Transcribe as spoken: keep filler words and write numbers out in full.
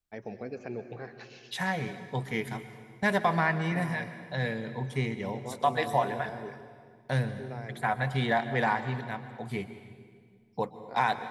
ไปผมก็จะสนุกมาก ใช่ โอเคครับ น่าจะประมาณนี้ใชนะครับ ่ เออ โอเค เดี๋ยว ผมว่าปStop ระมาณนี้ record เลยไหม? ได้ เออ ได้ สิบสาม นาทีแล้ว เวลาที่นับ โอเค กด อา ๆ